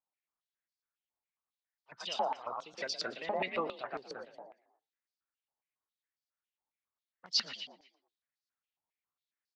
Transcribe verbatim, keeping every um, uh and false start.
अच्छा, सात से चल चलने में तो काफ़ी अच्छा है। अच्छा।